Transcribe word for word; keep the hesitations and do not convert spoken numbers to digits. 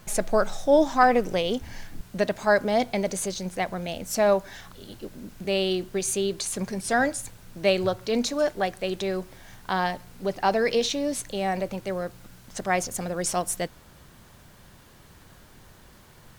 support wholeheartedly the department and the decisions that were made. So they received some concerns. They looked into it like they do uh, with other issues, and I think they were surprised at some of the results that